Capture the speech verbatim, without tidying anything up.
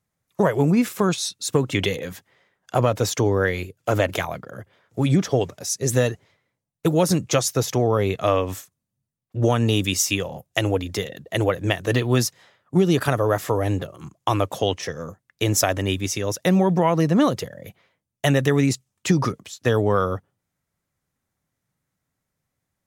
Right. When we first spoke to you, Dave, about the story of Ed Gallagher, what you told us is that it wasn't just the story of one Navy SEAL and what he did and what it meant, that it was really a kind of a referendum on the culture inside the Navy SEALs and more broadly the military, and that there were these two groups. There were